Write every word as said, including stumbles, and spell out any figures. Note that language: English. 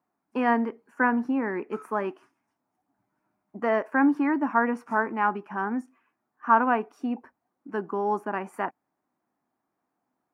And from here, it's like, the from here, the hardest part now becomes, how do I keep the goals that I set